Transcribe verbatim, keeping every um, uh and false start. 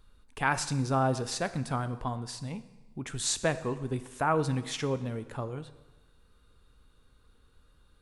Casting his eyes a second time upon the snake, which was speckled with a thousand extraordinary colours,